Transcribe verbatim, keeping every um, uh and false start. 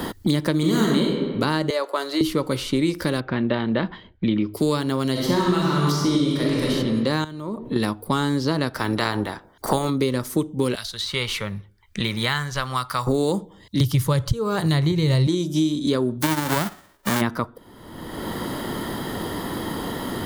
Miaka minane baada ya kuanzishwa kwa shirika la kandanda, lilikuwa na wanachama hamsini katika shindano la kwanza la kandanda, Kombe la Football Association. Lilianza mwaka huo likifuatiwa na lile la ligi ya ubingwa miaka